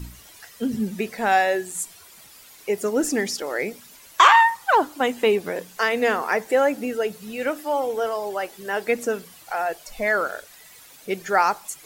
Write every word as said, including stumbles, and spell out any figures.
because it's a listener story. Ah, my favorite. I know. I feel like these like beautiful little like nuggets of uh, terror get dropped